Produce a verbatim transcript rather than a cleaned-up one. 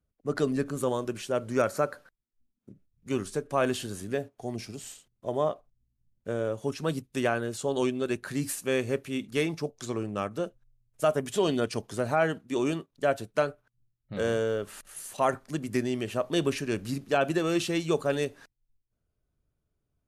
Bakalım yakın zamanda bir şeyler duyarsak, görürsek paylaşırız, yine konuşuruz. Ama e, hoşuma gitti yani son oyunları Kriegs ve Happy Game çok güzel oyunlardı. Zaten bütün oyunlar çok güzel. Her bir oyun gerçekten Hı hı. e, farklı bir deneyim yaşatmayı başarıyor. Bir, ya bir de böyle şey yok hani